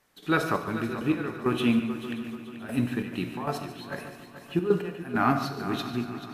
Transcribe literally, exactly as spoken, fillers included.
plus circle, because we are approaching uh, infinity, positive side, you will get an answer which will be